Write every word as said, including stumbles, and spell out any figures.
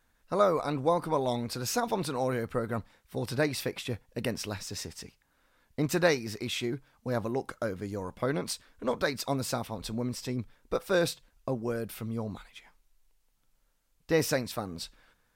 Hello and welcome along to the Southampton audio programme for today's fixture against Leicester City. In today's issue, we have a look over your opponents, an update on the Southampton women's team, but first, a word from your manager. Dear Saints fans,